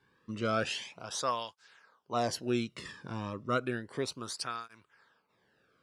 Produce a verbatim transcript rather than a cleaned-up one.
Josh, I saw last week, uh, right during Christmas time,